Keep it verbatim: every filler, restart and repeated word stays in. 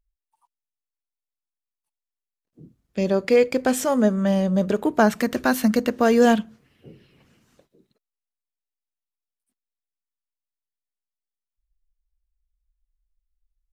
Pero, ¿qué, qué pasó? Me, me, me preocupas. ¿Qué te pasa? ¿En qué te puedo ayudar?